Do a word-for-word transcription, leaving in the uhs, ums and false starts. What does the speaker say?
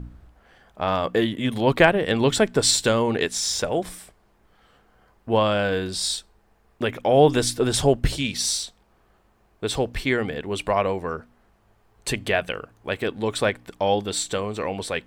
Uh, it, you look at it, and it looks like the stone itself was like all this this whole piece, this whole pyramid was brought over together. Like it looks like all the stones are almost like